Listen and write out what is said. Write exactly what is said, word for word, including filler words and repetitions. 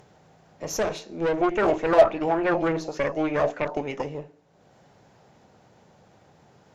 As such, we have returned Philip to the Hungarian Society of Captivity here.